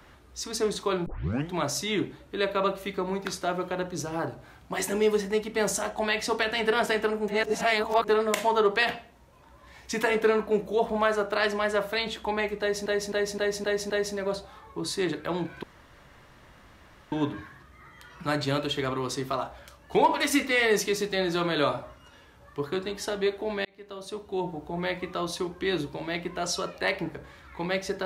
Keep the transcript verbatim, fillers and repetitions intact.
Se você é um score muito macio, ele acaba que fica muito estável a cada pisada. Mas também você tem que pensar como é que seu pé está entrando. Você está entrando com o entrando na ponta do pé? Se está entrando com o corpo mais atrás, mais à frente, como é que está esse, tá esse, tá esse, tá esse, tá esse, tá esse negócio? Ou seja, é um todo. Não adianta eu chegar para você e falar: compre esse tênis, que esse tênis é o melhor. Porque eu tenho que saber como é que está o seu corpo, como é que está o seu peso, como é que está a sua técnica, como é que você está